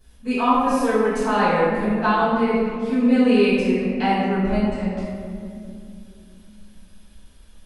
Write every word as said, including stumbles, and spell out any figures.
The officer retired, confounded, humiliated, and repentant.